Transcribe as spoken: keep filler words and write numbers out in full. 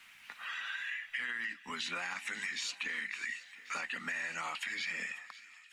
Harry was laughing hysterically, like a man off his head.